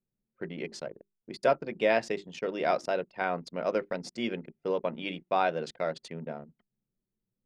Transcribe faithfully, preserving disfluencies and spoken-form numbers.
Pretty excited. We stopped at a gas station shortly outside of town so my other friend Steven could fill up on E eighty-five that his car is tuned on.